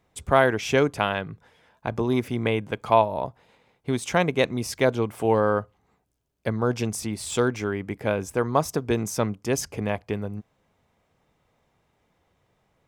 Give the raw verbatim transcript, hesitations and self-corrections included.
Prior to showtime, I believe he made the call. He was trying to get me scheduled for emergency surgery because there must have been some disconnect in the